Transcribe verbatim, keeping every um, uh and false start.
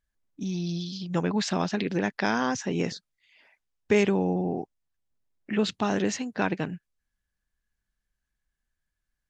y no me gustaba salir de la casa y eso. Pero los padres se encargan.